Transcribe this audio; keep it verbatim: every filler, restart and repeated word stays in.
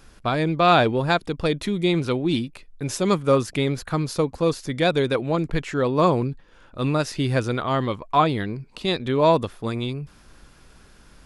By and by, we'll have to play two games a week, and some of those games come so close together that one pitcher alone, unless he has an arm of iron, can't do all the flinging.